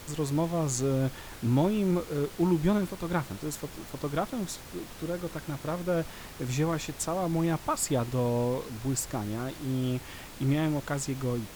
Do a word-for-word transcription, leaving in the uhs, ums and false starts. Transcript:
jest rozmowa z moim ulubionym fotografem. To jest fotografem, z którego tak naprawdę wzięła się cała moja pasja do błyskania i, i miałem okazję go i